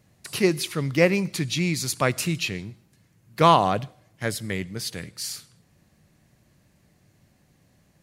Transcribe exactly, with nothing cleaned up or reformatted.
kids from getting to Jesus by teaching, God has made mistakes.